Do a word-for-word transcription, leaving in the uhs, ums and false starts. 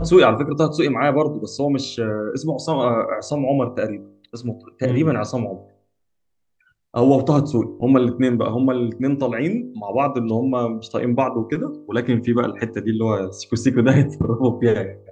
دسوقي على فكره، طه دسوقي معايا برضه، بس هو مش آه، اسمه عصام آه، عصام عمر تقريبا. اسمه تقريبا امم. عصام عمر. هو وطه دسوقي هما الاثنين بقى، هما الاثنين طالعين مع بعض ان هما مش طايقين بعض وكده، ولكن في بقى الحته دي اللي هو سيكو سيكو ده هيتصرفوا فيها يعني.